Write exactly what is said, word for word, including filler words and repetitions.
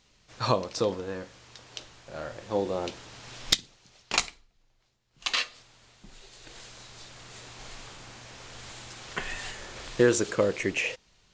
Oh, it's over there. Alright, hold on. Here's the cartridge.